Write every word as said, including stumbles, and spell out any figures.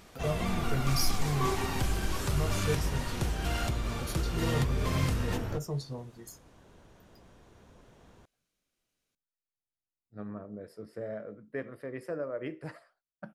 quatre cent soixante-dix. Non, ma ha messo se... Deve ferire la vita.